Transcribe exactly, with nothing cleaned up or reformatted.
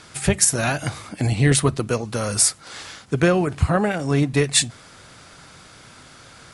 Fix that, and here's what the bill does. The bill would permanently ditch